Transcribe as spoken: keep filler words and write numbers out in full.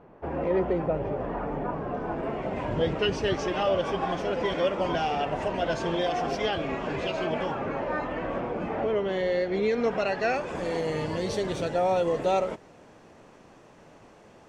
en esta instancia. La instancia del Senado de las últimas horas tiene que ver con la reforma de la seguridad social, ya se votó. Bueno, me, viniendo para acá, eh, me dicen que se acaba de votar